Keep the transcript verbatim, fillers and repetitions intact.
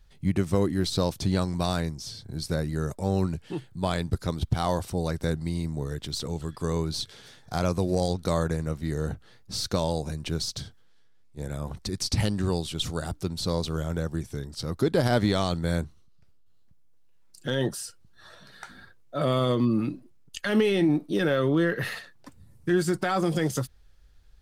you devote yourself to young minds, is that your own mind becomes powerful, like that meme where it just overgrows out of the walled garden of your skull and just, you know, its tendrils just wrap themselves around everything. So good to have you on, man. Thanks. Um, I mean, you know, we're there's a thousand things to